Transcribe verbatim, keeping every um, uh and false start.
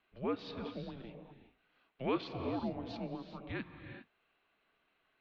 Bless his holy name. Bless the Lord, O my soul, and forget